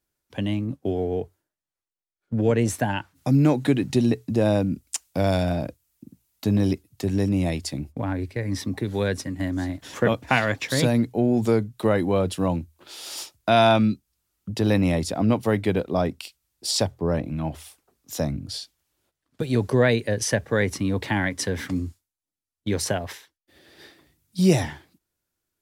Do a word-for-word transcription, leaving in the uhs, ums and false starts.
happening, or what is that? I'm not good at deli- um, uh, deline- delineating. Wow, you're getting some good words in here, mate. Preparatory. Oh, saying all the great words wrong. Um, delineating. I'm not very good at like separating off things. But you're great at separating your character from yourself. Yeah.